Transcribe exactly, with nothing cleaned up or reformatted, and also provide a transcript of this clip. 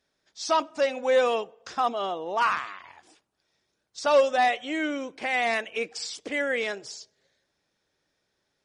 something will come alive so that you can experience